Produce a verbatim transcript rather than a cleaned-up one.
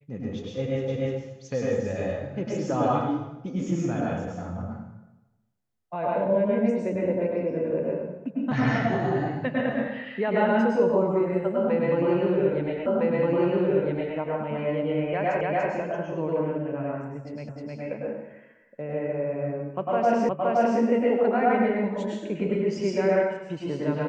nedir? İşte et, et, sebze, hepsi dahil bir isim ver sen bana. Ay, onların hepsi beni bekliyorum. Ya ben çok zor bir insanım ve bayılıyorum yemekten ve bayılıyorum yemek yapmaya, yemeğe. Gerçekten, gerçekten çok zorlanıyorum herhalde içmek, içmekte. Ee, hatta şimdi, hatta şimdi de o kadar yemek konuştuk ki gidip bir şeyler pişireceğim.